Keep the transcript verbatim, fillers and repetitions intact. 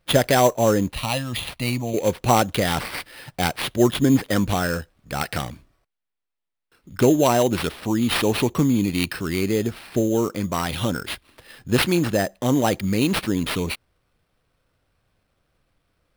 Check out our entire stable of podcasts at sportsmans empire dot com. Go Wild is a free social community created for and by hunters. This means that unlike mainstream social